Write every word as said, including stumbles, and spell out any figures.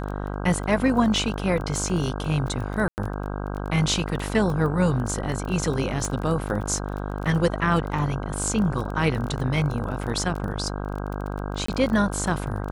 as everyone she cared to see came to her, and she could fill her rooms as easily as the Beauforts, and without adding a single item to the menu of her suppers. She did not suffer